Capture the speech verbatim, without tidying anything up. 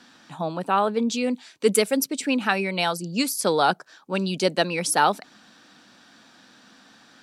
home with Olive and June, the difference between how your nails used to look when you did them yourself